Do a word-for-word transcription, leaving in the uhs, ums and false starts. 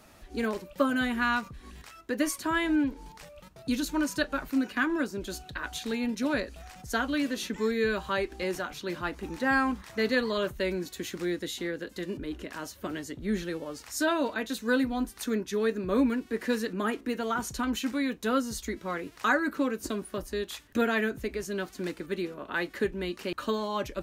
you know, the fun I have. But this time, you just want to step back from the cameras and just actually enjoy it. Sadly, the Shibuya hype is actually hyping down. They did a lot of things to Shibuya this year that didn't make it as fun as it usually was. So I just really wanted to enjoy the moment because it might be the last time Shibuya does a street party. I recorded some footage, but I don't think it's enough to make a video. I could make a collage of